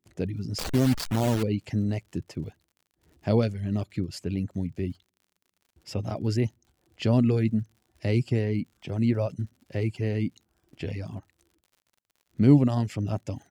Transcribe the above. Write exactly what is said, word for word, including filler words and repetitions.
that he was in some small way connected to it, however innocuous the link might be. So that was it. John Lydon, aka Johnny Rotten, aka J R. Moving on from that though,